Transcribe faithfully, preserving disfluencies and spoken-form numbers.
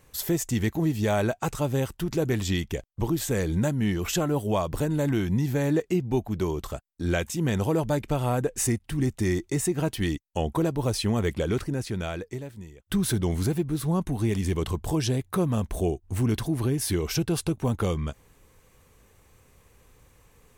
festive et conviviale à travers toute la Belgique. Bruxelles, Namur, Charleroi, Braine-l'Alleud, Nivelles et beaucoup d'autres. La Timen Roller Bike Parade, c'est tout l'été et c'est gratuit, en collaboration avec la Loterie Nationale et l'Avenir. Tout ce dont vous avez besoin pour réaliser votre projet comme un pro, vous le trouverez sur shutterstock point com.